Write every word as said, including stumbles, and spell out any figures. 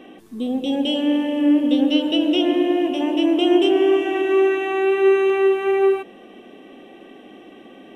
Ding ding ding ding ding ding ding ding ding ding ding.